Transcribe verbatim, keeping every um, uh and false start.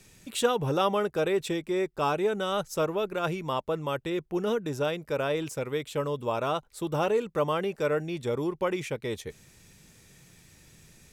સમીક્ષા ભલામણ કરે છે કે કાર્યના સર્વગ્રાહી માપન માટે પુનઃડિઝાઇન કરાયેલ સર્વેક્ષણો દ્વારા સુધારેલ પ્રમાણીકરણની જરૂર પડી શકે છે.